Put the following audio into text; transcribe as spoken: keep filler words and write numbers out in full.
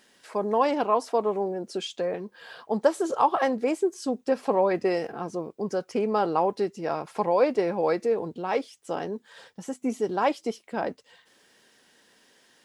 vor neue Herausforderungen zu stellen. Und das ist auch ein Wesenszug der Freude. Also unser Thema lautet ja Freude heute und Leichtsein. Das ist diese Leichtigkeit,